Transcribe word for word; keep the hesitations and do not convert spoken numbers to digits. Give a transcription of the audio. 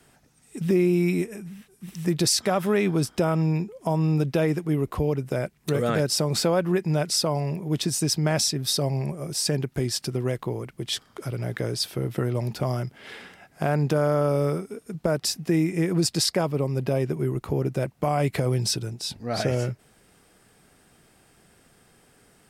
The the discovery was done on the day that we recorded that record, right. that song. So I'd written that song, which is this massive song, uh, centerpiece to the record, which, I don't know, goes for a very long time. And uh, but the it was discovered on the day that we recorded that by coincidence. Right. So,